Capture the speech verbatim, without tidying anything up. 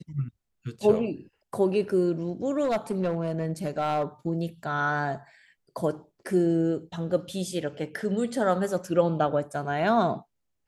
음, 그렇죠. 거기, 거기 그 루브르 같은 경우에는 제가 보니까 거, 그 방금 빛이 이렇게 그물처럼 해서 들어온다고 했잖아요.